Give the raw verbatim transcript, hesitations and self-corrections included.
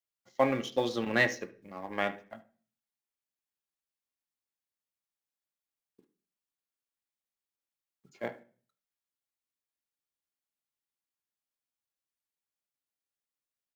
fun مش لفظ مناسب نوعًا ما أنت فاهم؟ فاهم.